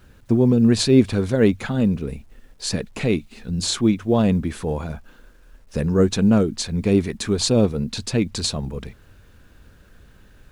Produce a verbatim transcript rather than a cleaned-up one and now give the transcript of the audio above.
The woman received her very kindly, set cake and sweet wine before her, then wrote a note and gave it to a servant to take to somebody.